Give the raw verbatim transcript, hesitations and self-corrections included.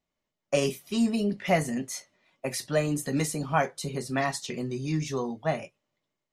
A thieving peasant explains the missing heart to his master in the usual way.